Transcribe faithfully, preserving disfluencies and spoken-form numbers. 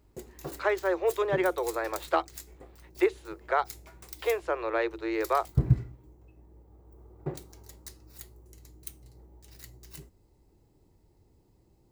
開催本当にありがとうございました。ですがケンさんのライブといえば